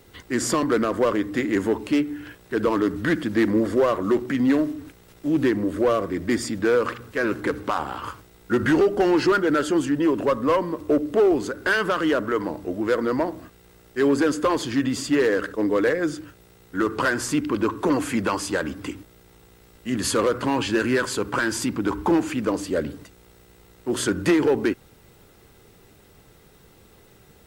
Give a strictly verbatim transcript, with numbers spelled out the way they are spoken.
et semble n'avoir été évoqué que dans le but d'émouvoir l'opinion ou d'émouvoir des décideurs quelque part. Le Bureau conjoint des Nations Unies aux droits de l'homme oppose invariablement au gouvernement et aux instances judiciaires congolaises le principe de confidentialité. Il se retranche derrière ce principe de confidentialité pour se dérober